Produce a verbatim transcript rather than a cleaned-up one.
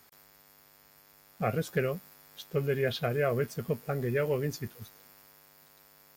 Harrezkero, estolderia sarea hobetzeko plan gehiago egin zituzten.